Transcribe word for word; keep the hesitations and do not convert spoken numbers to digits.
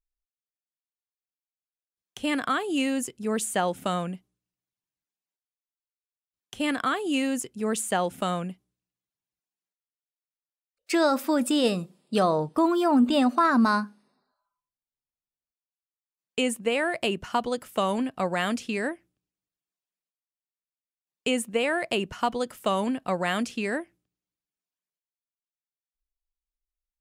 Can I use your cell phone? Can I use your cell phone? 这附近有公用电话吗？ Is there a public phone around here? Is there a public phone around here?